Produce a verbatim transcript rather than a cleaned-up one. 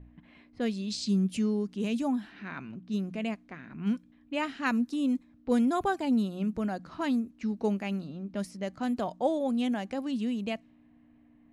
所以神就佢係用鹹見嘅咧咁，你鹹見本老伯嘅人，本來看主公嘅人，都是嚟看到哦，原來嗰位有一粒